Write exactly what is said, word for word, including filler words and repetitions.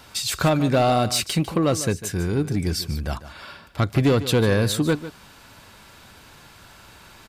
축하합니다. 치킨 콜라 세트 드리겠습니다. 박 피디 어쩌래 수백